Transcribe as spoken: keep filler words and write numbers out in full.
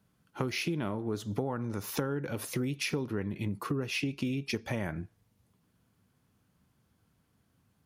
Hoshino was born the third of three children in Kurashiki, Japan.